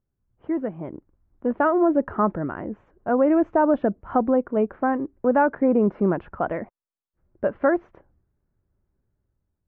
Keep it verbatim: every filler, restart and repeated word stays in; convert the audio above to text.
Here's a hint. The fountain was a compromise, a way to establish a public lakefront without creating too much clutter. But first,